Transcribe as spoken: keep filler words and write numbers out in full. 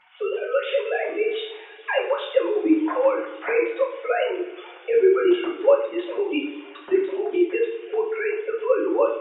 So the Russian language. I watched a movie called Friends of Flying. Everybody should watch this movie. This movie is portrays the World War